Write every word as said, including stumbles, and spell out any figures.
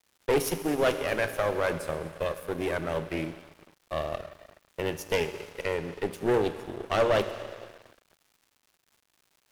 basically like N F L Red Zone, but for the M L B, uh, and it's daily, and it's really cool. I like